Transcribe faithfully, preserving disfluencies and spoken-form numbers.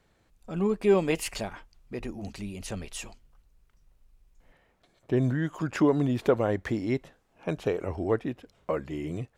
Og nu er Geomets klar med det ugentlige intermezzo. Den nye kulturminister var i P et. Han taler hurtigt og længe.